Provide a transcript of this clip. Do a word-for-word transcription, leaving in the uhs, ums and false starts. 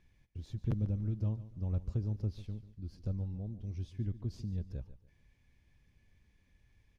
Je supplée Madame Le Dain dans la présentation de cet amendement dont je suis le cosignataire.